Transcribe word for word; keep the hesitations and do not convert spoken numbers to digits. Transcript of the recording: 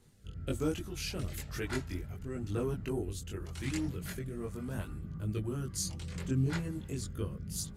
A vertical shaft triggered the upper and lower doors to reveal the figure of a man and the words, "Dominion is God's."